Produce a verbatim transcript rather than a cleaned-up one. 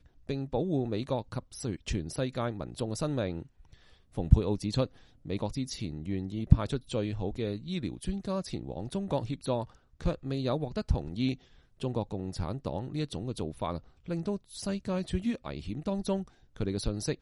並保護美國及全世界民眾嘅生命。蓬佩奧指出，美國之前願意派出最好嘅醫療專家前往中國協助，卻未有獲得同意。中國共產黨呢一種嘅做法令到世界處於危險當中，佢哋嘅信息